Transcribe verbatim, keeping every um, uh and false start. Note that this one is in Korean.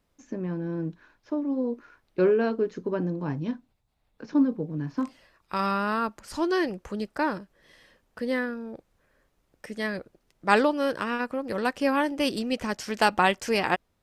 쓰면은 서로 연락을 주고받는 거 아니야? 선을 보고 나서? 아, 선은 보니까 그냥, 그냥 말로는 아, 그럼 연락해요 하는데 이미 다 둘 다 말투에